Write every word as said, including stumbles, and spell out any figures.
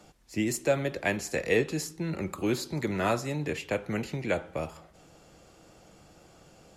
Sie ist damit eines der ältesten und größten Gymnasien der Stadt Mönchengladbach.